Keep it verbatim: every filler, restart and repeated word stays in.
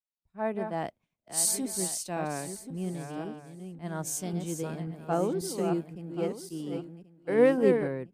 part of that superstar community, and I'll send you the info so you can get the early bird